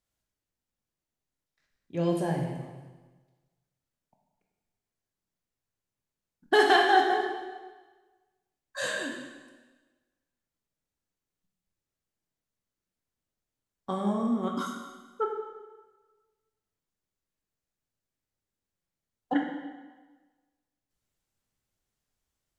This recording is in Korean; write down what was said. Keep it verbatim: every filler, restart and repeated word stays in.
여자예요. 아,